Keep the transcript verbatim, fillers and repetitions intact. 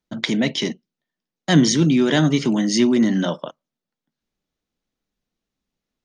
نقيم أكد أمزون يورا دي تونزيوين النغ.